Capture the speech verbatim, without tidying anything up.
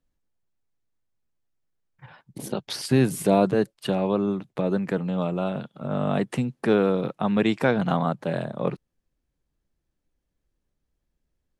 सबसे ज्यादा चावल उत्पादन करने वाला, आई थिंक अमेरिका का नाम आता है। और